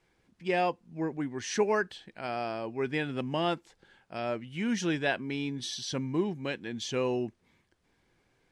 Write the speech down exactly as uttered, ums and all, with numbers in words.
yeah, we're, we were short. Uh, we're at the end of the month. Uh, usually that means some movement, and so